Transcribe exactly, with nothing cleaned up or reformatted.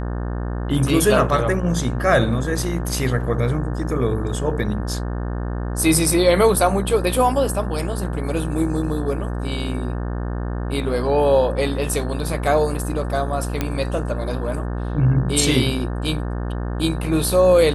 Sí, Incluso en la claro, parte claro. musical, no sé si, si recuerdas un poquito los, los openings. Sí, sí, sí, a mí me gustaba mucho. De hecho, ambos están buenos. El primero es muy, muy, muy bueno. Y, y luego el, el segundo se acaba de un estilo acá más heavy metal, también es bueno. Ujú. Sí. Y in- incluso